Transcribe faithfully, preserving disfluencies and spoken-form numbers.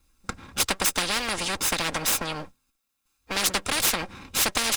что постоянно вьются рядом с ним. Между прочим, считаю,